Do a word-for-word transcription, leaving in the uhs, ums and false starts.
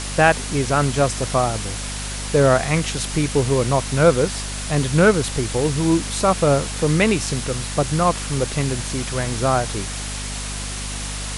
That is unjustifiable. There are anxious people who are not nervous, and nervous people who suffer from many symptoms but not from the tendency to anxiety.